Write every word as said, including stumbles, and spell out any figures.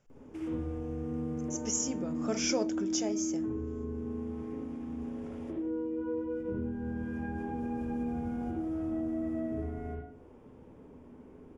Спасибо, хорошо, отключайся.